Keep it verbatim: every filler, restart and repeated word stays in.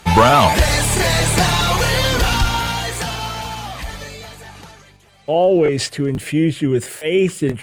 Brown. Always to infuse you with faith and